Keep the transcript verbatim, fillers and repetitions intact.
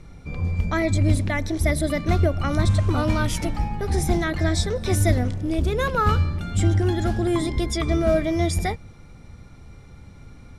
Ayrıca gözlükten kimseye söz etmek yok. Anlaştık mı? Anlaştık. Yoksa senin arkadaşlarını keserim. Neden ama? Çünkü müdür okulu yüzük getirdiğimi öğrenirse